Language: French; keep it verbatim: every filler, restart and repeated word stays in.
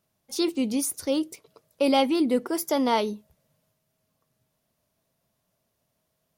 Le chef-lieu administratif du district est la ville de Kostanay.